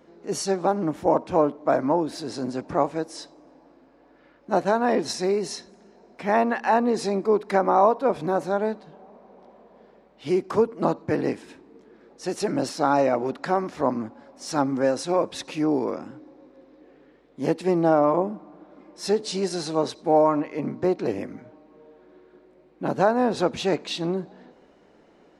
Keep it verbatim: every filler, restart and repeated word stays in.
is the one foretold by Moses and the prophets. Nathanael says, can anything good come out of Nazareth? He could not believe that the Messiah would come from somewhere so obscure. Yet we know that Jesus was born in Bethlehem. Nathanael's objection